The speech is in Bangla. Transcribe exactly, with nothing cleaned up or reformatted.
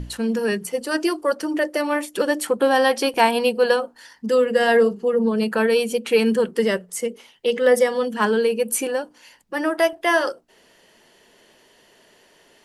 পছন্দ হয়েছে, যদিও প্রথমটাতে আমার ওদের ছোটবেলার যে কাহিনীগুলো, দুর্গা আর অপুর মনে করো এই যে ট্রেন ধরতে যাচ্ছে, এগুলো যেমন ভালো লেগেছিল। মানে ওটা একটা